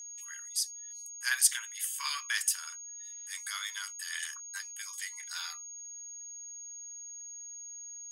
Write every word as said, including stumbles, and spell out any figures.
queries. That is going to be far better than going out there and building a